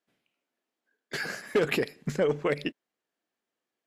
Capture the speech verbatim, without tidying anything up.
Okay, no way.